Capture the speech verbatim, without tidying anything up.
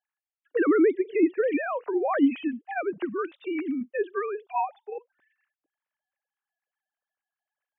And I'm going to make the case right now for why you should have a diverse team as early as possible.